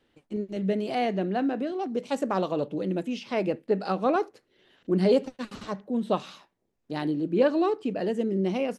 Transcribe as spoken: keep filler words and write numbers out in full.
ان البني ادم لما بيغلط بيتحاسب على غلطه، وان مفيش حاجه بتبقى غلط ونهايتها هتكون صح. يعني اللي بيغلط يبقى لازم النهايه